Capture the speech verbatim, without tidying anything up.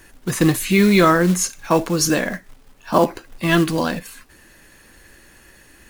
Within a few yards, help was there. Help and life.